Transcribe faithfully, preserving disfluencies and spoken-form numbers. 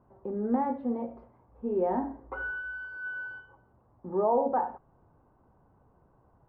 Imagine it here, roll back,